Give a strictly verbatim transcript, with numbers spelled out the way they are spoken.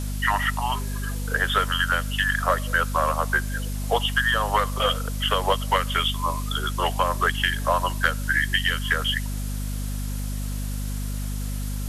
coşku hesab edirəm ki, hakimiyyət narahat edir. otuz bir yanvarda Müsavat Partiyasının Novxanındakı anım tədbiri digər siyasi